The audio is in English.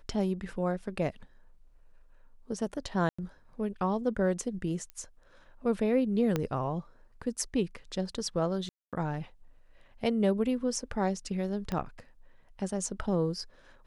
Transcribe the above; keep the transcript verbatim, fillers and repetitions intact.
tell you before I forget, was at the time when all the birds and beasts, or very nearly all, could speak just as well as you or I, and nobody was surprised to hear them talk, as I suppose